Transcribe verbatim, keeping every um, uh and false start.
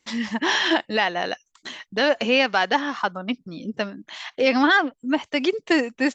لا لا لا، ده هي بعدها حضنتني. انت من... يا جماعة محتاجين ت-